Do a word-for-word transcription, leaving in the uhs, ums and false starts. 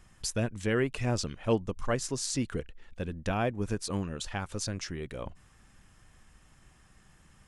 That very chasm held the priceless secret that had died with its owners half a century ago.